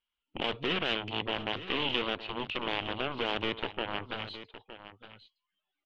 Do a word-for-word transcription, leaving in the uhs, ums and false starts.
ماده رنگی با ماده ژلاتینی که معمولا ضربه تخم مرغ است.